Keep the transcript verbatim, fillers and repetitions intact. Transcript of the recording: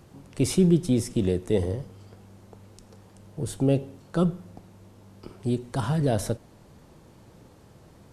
किसी भी चीज़ की लेते हैं उसमें कब ये कहा जा सकता